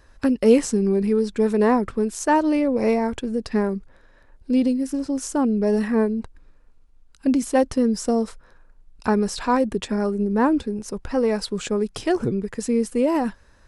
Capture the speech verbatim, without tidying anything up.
and Æson when he was driven out went sadly away out of the town, leading his little son by the hand. And he said to himself, I must hide the child in the mountains, or Pelias will surely kill him because he is the heir.